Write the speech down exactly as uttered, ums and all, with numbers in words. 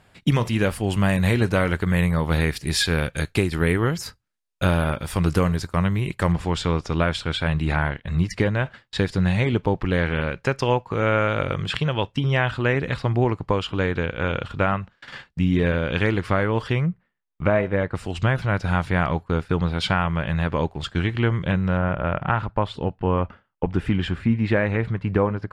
Iemand die daar volgens mij een hele duidelijke mening over heeft is uh, Kate Raworth uh, van de Donut Economy. Ik kan me voorstellen dat er luisteraars zijn die haar niet kennen. Ze heeft een hele populaire TED-talk, uh, misschien al wel tien jaar geleden, echt een behoorlijke poos geleden uh, gedaan, die uh, redelijk viral ging. Wij werken volgens mij vanuit de H V A ook uh, veel met haar samen en hebben ook ons curriculum en, uh, uh, aangepast op, uh, op de filosofie die zij heeft met die Donut